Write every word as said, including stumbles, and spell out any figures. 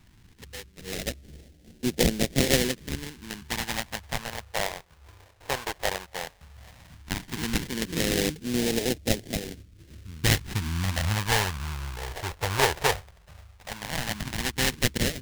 Y cuando salga del examen me entero que los exámenes son diferentes. Básicamente lo que ni le gusta al salir. Me imagino que suspendió usted. A lo mejor es otra vez.